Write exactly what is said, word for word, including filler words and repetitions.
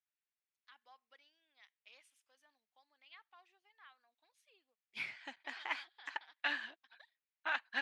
Abobrinha, essas coisas eu não como nem a pau Juvenal, não consigo.